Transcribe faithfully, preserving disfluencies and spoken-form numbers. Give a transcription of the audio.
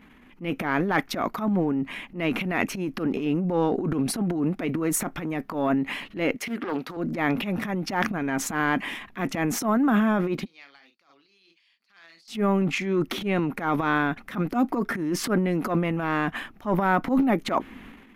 ในการหลักเจาะข้อมูลในขณะที่ตนเองบ่อุดมสมบูรณ์ไปด้วยทรัพยากรและถูกลงโทษอย่างแข่งขันจากนานาชาติอาจารย์สอนมหาวิทยาลัยเกาหลีจงจูเคียมกาวาคำตอบก็คือส่วนหนึ่งก็แม่นว่าเพราะว่าพวกนักเจาะ